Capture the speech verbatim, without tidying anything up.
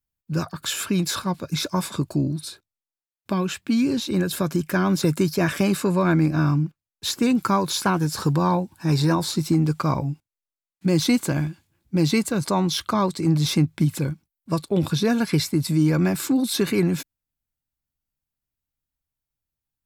De aksvriendschap is afgekoeld. Paus Pius in het Vaticaan zet dit jaar geen verwarming aan. Steenkoud staat het gebouw, hij zelf zit in de kou. Men zit er, men zit er thans koud in de Sint-Pieter. Wat ongezellig is dit weer, men voelt zich in een